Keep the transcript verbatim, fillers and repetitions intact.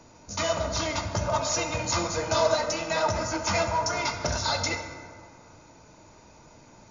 I'm singing tunes and all that D now is a tambourine. I get